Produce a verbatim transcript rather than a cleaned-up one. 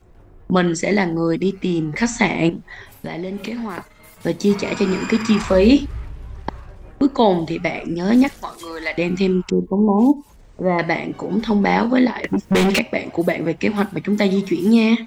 Mình sẽ là người đi tìm khách sạn và lên kế hoạch và chi trả cho những cái chi phí. Cuối cùng thì bạn nhớ nhắc mọi người là đem thêm kem chống nắng và bạn cũng thông báo với lại bên các bạn của bạn về kế hoạch mà chúng ta di chuyển nha.